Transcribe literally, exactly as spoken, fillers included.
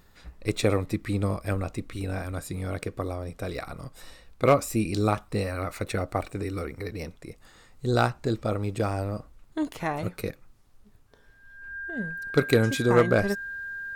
e c'era un tipino e una tipina e una signora che parlavano italiano. Però sì, il latte era, faceva parte dei loro ingredienti. Il latte, il parmigiano. Ok. Ok. Mm, perché non ci, ci dovrebbe essere?